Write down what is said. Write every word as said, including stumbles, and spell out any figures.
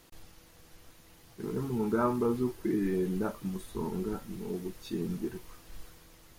Zimwe mu ngamba zo kwirinda umusonga ni ugukingirwa.